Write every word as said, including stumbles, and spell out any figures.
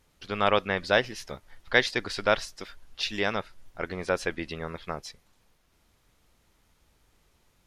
международные обязательства в качестве государств-членов Организации Объединенных Наций.